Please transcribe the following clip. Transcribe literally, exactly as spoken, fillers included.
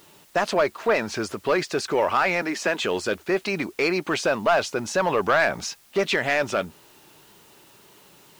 That's why Quince is the place to score high-end essentials at fifty to eighty percent less than similar brands. Get your hands on